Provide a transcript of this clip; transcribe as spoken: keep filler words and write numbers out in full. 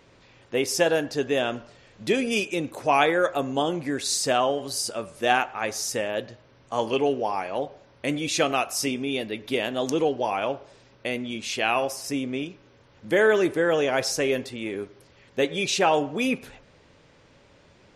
They said unto them, Do ye inquire among yourselves of that I said, a little while, and ye shall not see me, and again a little while, and ye shall see me? Verily, verily, I say unto you, that ye shall weep